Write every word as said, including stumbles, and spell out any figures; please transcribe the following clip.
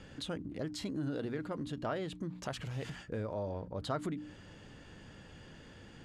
Så i Altinget hedder det. Velkommen til dig, Esben. Tak skal du have. Øh, og, og tak fordi